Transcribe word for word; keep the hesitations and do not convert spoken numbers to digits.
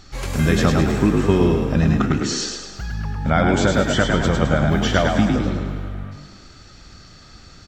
And they shall be fruitful and increase. And I will set up shepherds over them which shall feed them.